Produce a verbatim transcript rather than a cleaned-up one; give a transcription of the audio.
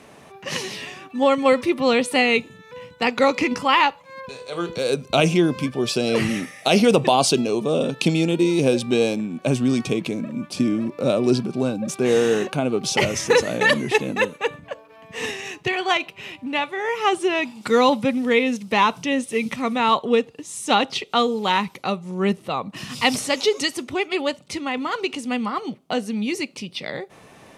More and more people are saying, that girl can clap. Ever, uh, I hear people are saying, I hear the bossa nova community has been, has really taken to uh, Elizabeth Lens. They're kind of obsessed, as I understand it. They're like, never has a girl been raised Baptist and come out with such a lack of rhythm. I'm such a disappointment with to my mom because my mom was a music teacher.